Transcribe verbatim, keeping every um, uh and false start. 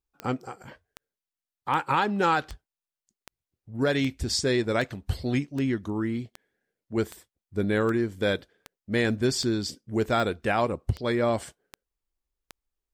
I'm I, I'm not ready to say that I completely agree with the narrative that, man, this is without a doubt a playoff